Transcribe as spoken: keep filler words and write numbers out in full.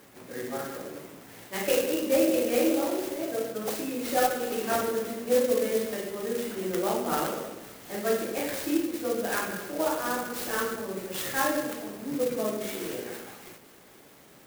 Nou kijk, ik denk in Nederland, hè, dat, dat zie ik zelf niet, ik hou me natuurlijk heel veel bezig met productie in de landbouw. En wat je echt ziet, is dat we aan de vooravond staan van het verschuiven van hoe we produceren.